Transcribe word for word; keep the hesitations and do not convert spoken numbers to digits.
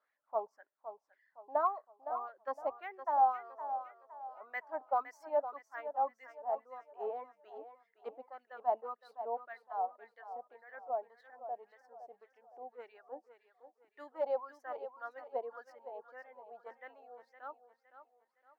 function. Now, uh, the second uh, method comes here to find out this value of A and B, typically the value of slope and uh, intercept, in order to understand the relationship between two variables. Two variables are economic variables in nature, and we generally use the